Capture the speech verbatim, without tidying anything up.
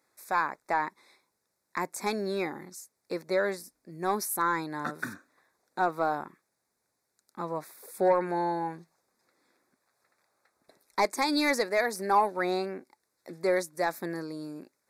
fact that at ten years, if there's no sign of of a of a formal at ten years, if there's no ring, there's definitely